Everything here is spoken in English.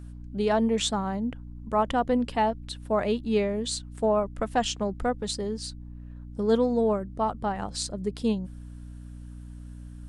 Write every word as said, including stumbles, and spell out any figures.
the undersigned, brought up and kept for eight years for professional purposes, the little lord bought by us of the king.